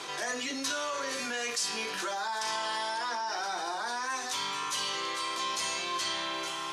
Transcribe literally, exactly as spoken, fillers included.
and you know it makes me cry.